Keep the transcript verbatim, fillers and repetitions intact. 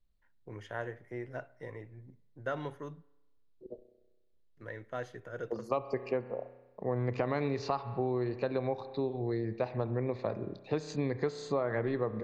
ومش عارف ايه، لا يعني ده المفروض ما ينفعش يتعرض اصلا. بالظبط كده. وان كمان يصاحبه ويكلم اخته وتحمل منه، فتحس ان قصة غريبة بجد.